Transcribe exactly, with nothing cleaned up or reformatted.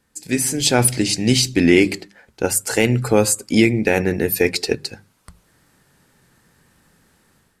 Es ist wissenschaftlich nicht belegt, dass Trennkost irgendeinen Effekt hätte.